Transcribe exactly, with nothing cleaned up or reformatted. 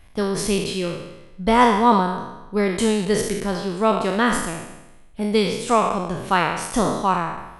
They will say to you, "Bad woman, we're doing this because you robbed your master." And they struck up the fire still hotter.